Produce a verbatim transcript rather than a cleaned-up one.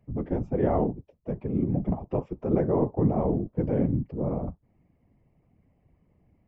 فاكهة سريعة وبتتاكل، ممكن احطها في التلاجة واكلها وكده يعني، بتبقى